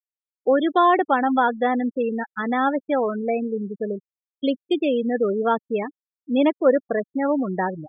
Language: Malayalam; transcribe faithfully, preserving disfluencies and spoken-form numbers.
ഒരുപാട് പണം വാഗ്ദാനം ചെയ്യുന്ന അനാവശ്യ ഓൺലൈൻ ലിങ്കുകളിൽ ക്ലിക്ക് ചെയ്യുന്നത് ഒഴിവാക്കിയാൽ നിനക്കൊരു പ്രശ്നവും ഉണ്ടാവില്ല.